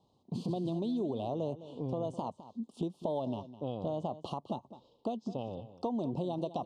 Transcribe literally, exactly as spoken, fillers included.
มันยังไม่อยู่แล้วเลยโทรศัพท์ฟลิปโฟนอ่ะโทรศัพท์พับอ่ะก็ก็เหมือนพยายามจะกลับ